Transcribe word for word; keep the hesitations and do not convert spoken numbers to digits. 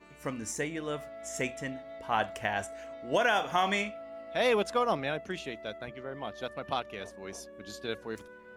from the Say You Love Satan podcast. What up, homie? Hey, what's going on, man? I appreciate that. Thank you very much. That's my podcast voice. We just did it for you.